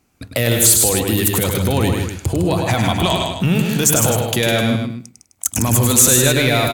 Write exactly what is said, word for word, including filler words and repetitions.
Elfsborg I F K Göteborg på hemmaplan. Mm, det stämmer. Och eh, man får väl säga det